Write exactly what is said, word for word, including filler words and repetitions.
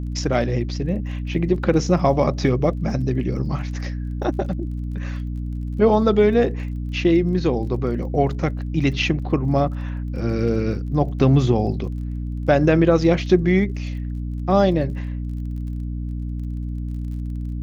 sırayla hepsini. Şimdi gidip karısına hava atıyor. Bak ben de biliyorum artık. Ve onunla böyle şeyimiz oldu. Böyle ortak iletişim kurma e, noktamız oldu. Benden biraz yaşça büyük. Aynen.